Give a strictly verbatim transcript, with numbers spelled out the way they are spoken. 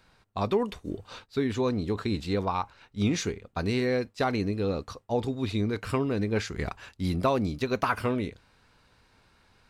啊，都是土，所以说你就可以直接挖引水，把那些家里那个凹凸不平的坑的那个水啊引到你这个大坑里，